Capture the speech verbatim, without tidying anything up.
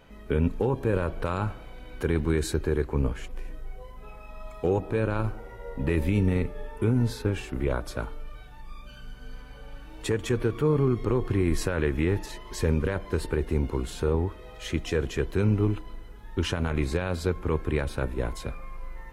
În opera ta trebuie să te recunoști. Opera devine însăși viața. Cercetătorul propriei sale vieți se îndreaptă spre timpul său și, cercetându-l, își analizează propria sa viață.